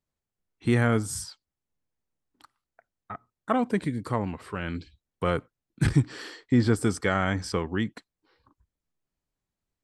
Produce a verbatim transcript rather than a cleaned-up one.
He has, I, I don't think you could call him a friend, but he's just this guy. So Reek,